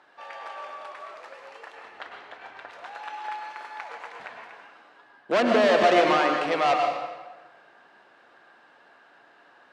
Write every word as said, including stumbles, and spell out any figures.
One day a buddy of mine came up